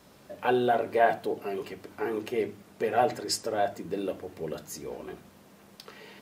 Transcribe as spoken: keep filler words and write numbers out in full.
allargato anche, anche per altri strati della popolazione.